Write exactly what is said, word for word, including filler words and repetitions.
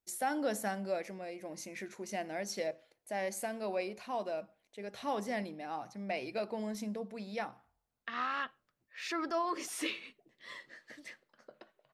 三个三个这么一种形式出现的，而且在三个为一套的这个套件里面啊，就每一个功能性都不一样。啊，什么东西？